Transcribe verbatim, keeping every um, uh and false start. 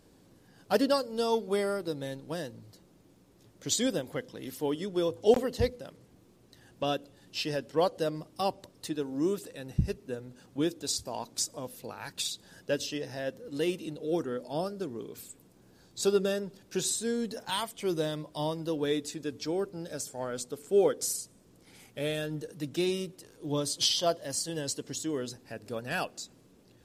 I do not know where the men went. Pursue them quickly, for you will overtake them. But she had brought them up to the roof and hid them with the stalks of flax that she had laid in order on the roof. So the men pursued after them on the way to the Jordan as far as the forts. And the gate was shut as soon as the pursuers had gone out.